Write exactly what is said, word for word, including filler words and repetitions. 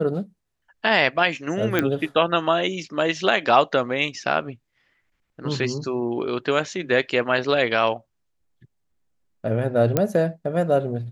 né? É, mais Aí números se foi- torna mais, mais legal também, sabe? Eu não sei se Uhum, tu. Eu tenho essa ideia que é mais legal. é verdade, mas é, é verdade mesmo.